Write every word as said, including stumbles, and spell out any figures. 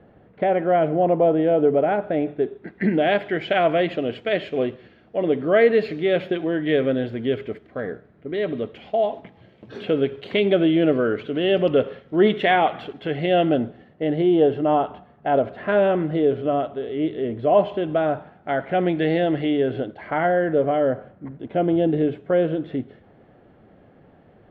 categorize one above the other, but I think that after salvation especially, one of the greatest gifts that we're given is the gift of prayer. To be able to talk to the King of the universe, to be able to reach out to Him, and, and He is not out of time, He is not exhausted by our coming to Him, He isn't tired of our coming into His presence. He